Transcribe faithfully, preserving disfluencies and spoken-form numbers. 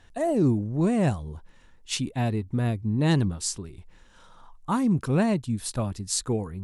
Oh, well," she added magnanimously, "I'm glad you've started scoring.